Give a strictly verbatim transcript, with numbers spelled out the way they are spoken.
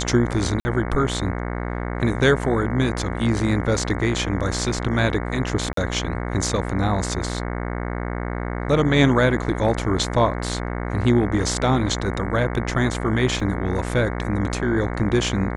Truth is in every person, and it therefore admits of easy investigation by systematic introspection and self-analysis. Let a man radically alter his thoughts, and he will be astonished at the rapid transformation it will effect in the material condition